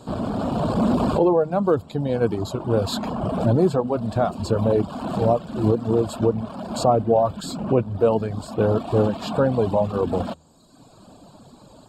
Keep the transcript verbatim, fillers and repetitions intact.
Well, there were a number of communities at risk, and these are wooden towns. They're made a lot of wooden roofs, wooden sidewalks, wooden buildings. They're, they're extremely vulnerable.